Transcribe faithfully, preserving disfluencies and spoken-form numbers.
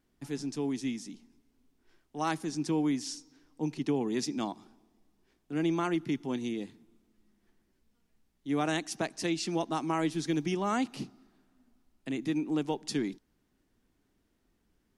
Life isn't always easy. Life isn't always hunky-dory, is it not? Are there any married people in here? You had an expectation what that marriage was going to be like, and it didn't live up to it.